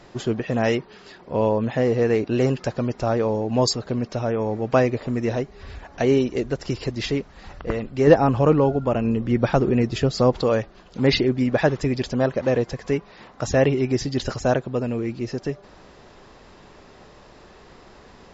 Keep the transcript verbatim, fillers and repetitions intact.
usoo bixinayay oo maxay ahayd leenta kamid tahay oo mooska kamid tahay oo babayga kamid yahay ayay dadkii ka dishay geeda aan hore loogu baran biibaxadu inay disho sababtoo ah meeshii ay biibaxada tagi jirtay meel ka dheer ay tagtay qasaarihii ay geysay jirtay qasaare ka badan oo ay geysatay